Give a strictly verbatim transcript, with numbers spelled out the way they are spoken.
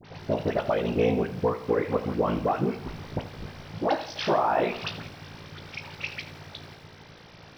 Sounds like a fighting game would work great with one button. Let's try